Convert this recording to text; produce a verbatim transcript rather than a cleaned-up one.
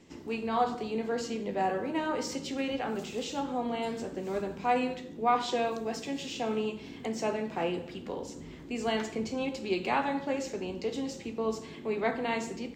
We acknowledge that the University of Nevada-Reno is situated on the traditional homelands of the Northern Paiute, Washoe, Western Shoshone, and Southern Paiute peoples. These lands continue to be a gathering place for the indigenous peoples, and we recognize the deep